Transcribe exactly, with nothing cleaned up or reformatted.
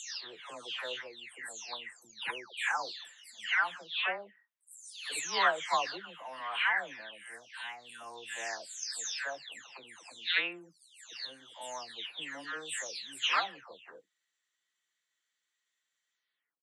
to the point of pressure that you think are going to break out and concentrate. But if you are a small business owner or hiring manager, I know that success in twenty twenty-three depends on the team members that you surround yourself with.